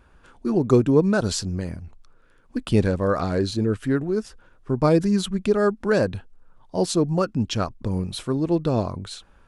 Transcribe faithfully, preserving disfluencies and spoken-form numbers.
We will go to a medicine man. We can't have our eyes interfered with, for by these we get our bread, also mutton chop bones for little dogs.